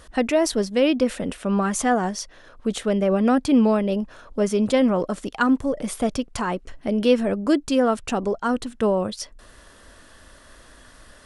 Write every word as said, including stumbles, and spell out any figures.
Her dress was very different from Marcella's, which when they were not in mourning was in general of the ample aesthetic type, and gave her a good deal of trouble out of doors.